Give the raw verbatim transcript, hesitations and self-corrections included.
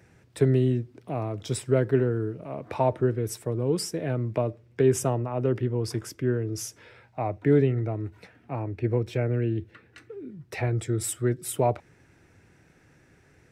to me, uh, just regular uh, pop rivets for those. And but based on other people's experience uh, building them, um, people generally tend to sw swap